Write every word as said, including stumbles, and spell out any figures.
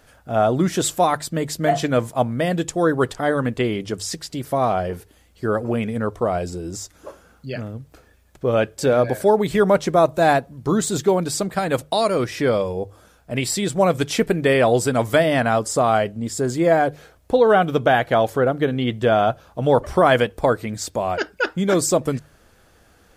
Uh, Lucius Fox makes mention of a mandatory retirement age of sixty-five here at Wayne Enterprises. Yeah. Uh, but uh, before we hear much about that, Bruce is going to some kind of auto show, and he sees one of the Chippendales in a van outside, and he says, yeah, pull around to the back, Alfred. I'm going to need uh, a more private parking spot. He knows something.